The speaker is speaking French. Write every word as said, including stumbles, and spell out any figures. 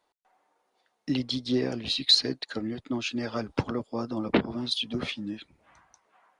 Lesdiguières lui succède comme lieutenant-général pour le roi dans la province du Dauphiné.